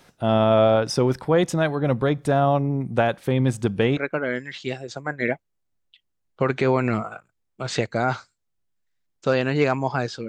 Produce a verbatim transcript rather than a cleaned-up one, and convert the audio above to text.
Uh, so with Quay tonight, we're going to break down that famous debate. Recargar energías de esa manera, porque bueno, hacia acá todavía no llegamos a eso,